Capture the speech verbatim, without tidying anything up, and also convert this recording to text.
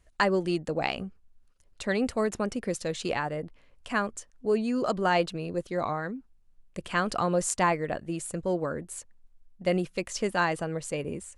I will lead the way." Turning towards Monte Cristo, she added, "Count, will you oblige me with your arm?" The Count almost staggered at these simple words. Then he fixed his eyes on Mercedes.